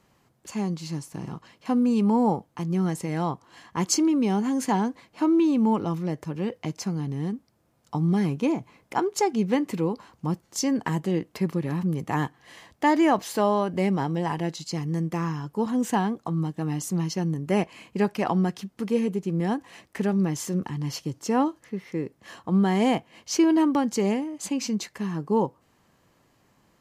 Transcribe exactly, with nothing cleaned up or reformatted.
사연 주셨어요. 현미 이모 안녕하세요. 아침이면 항상 현미 이모 러브레터를 애청하는 엄마에게 깜짝 이벤트로 멋진 아들 돼보려 합니다. 딸이 없어 내 마음을 알아주지 않는다고 항상 엄마가 말씀하셨는데 이렇게 엄마 기쁘게 해드리면 그런 말씀 안 하시겠죠? 흐흐. 엄마의 쉰한 번째 생신 축하하고